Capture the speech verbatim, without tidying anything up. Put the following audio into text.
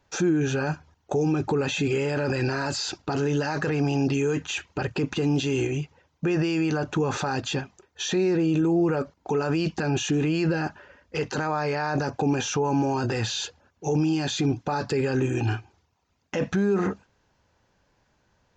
Fusa, come con la scighera de nas, per le lacrime in di occhi perché piangevi, vedevi la tua faccia, seri l'ura con la vita insurida e travagliata come suomo adesso, o mia simpatica luna. Eppur